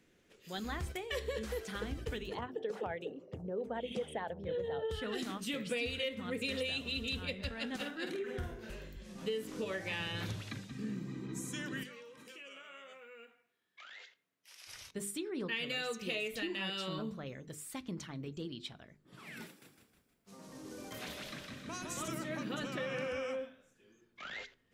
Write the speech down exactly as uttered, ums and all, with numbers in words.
One last thing. It's time for the after party. Nobody gets out of here without showing off their secret monster really? Time for another review. This poor guy. Serial killer. The serial killer I know, Case, two I know. hearts from a player the second time they date each other. Monster, Monster Hunter. Hunter.